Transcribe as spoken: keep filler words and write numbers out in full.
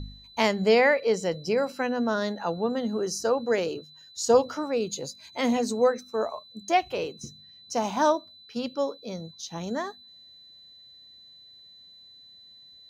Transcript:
And there is a dear friend of mine, a woman who is so brave, so courageous, and has worked for decades to help people in China.